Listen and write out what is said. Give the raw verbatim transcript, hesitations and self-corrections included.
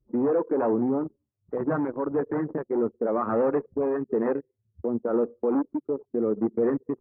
Considero que la unión es la mejor defensa que los trabajadores pueden tener contra los políticos de los diferentes